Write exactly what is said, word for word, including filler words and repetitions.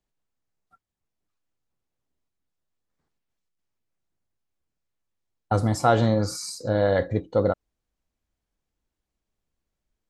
As mensagens é, criptografadas.